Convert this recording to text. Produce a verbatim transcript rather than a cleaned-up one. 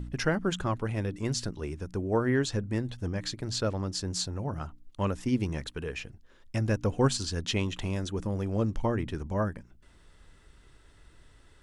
The trappers comprehended instantly that the warriors had been to the Mexican settlements in Sonora on a thieving expedition, and that the horses had changed hands with only one party to the bargain.